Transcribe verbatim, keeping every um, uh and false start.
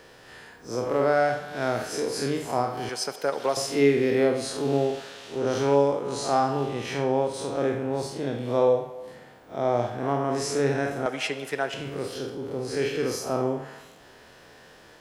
Za prvé chci ocenit fakt, že se v té oblasti vědy a výzkumu podařilo dosáhnout něčeho, co tady v minulosti nebývalo. Nemám na mysli hned navýšení finančních prostředků, k tomu se ještě dostanu,